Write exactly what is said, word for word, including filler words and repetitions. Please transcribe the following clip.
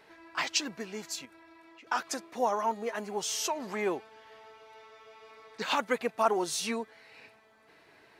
I actually believed you. You acted poor around me and it was so real. The heartbreaking part was you